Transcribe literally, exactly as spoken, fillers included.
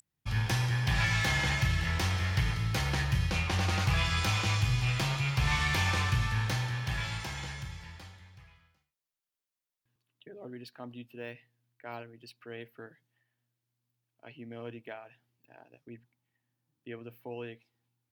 Dear Lord, we just come to you today, God, and we just pray for a humility, God, uh, that we'd be able to fully